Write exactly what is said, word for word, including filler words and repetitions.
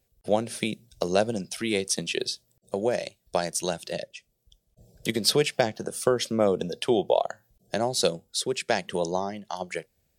one feet eleven and three eighths inches away by its left edge. You can switch back to the first mode in the toolbar, and also switch back to Align Object.